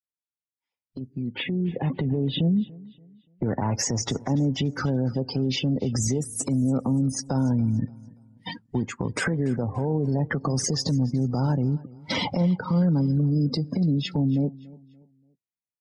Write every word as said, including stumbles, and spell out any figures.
If you choose activation, your access to energy clarification exists in your own spine, which will trigger the whole electrical system of your body, and karma you need to finish will make